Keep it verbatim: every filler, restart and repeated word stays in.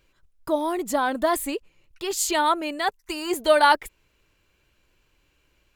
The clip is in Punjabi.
ਕੌਣ ਜਾਣਦਾ ਸੀ ਕੀ ਸ਼ਿਆਮ ਇੰਨਾ ਤੇਜ਼ ਦੌੜਾਕ